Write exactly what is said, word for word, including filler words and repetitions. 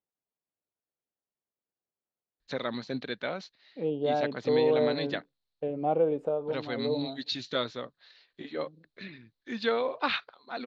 Cerramos entre todos Y y ya, y sacó así medio tú la mano y el, ya. el más realizado, Pero bueno, fue muy Maluma. chistoso. Y yo, y yo, ah,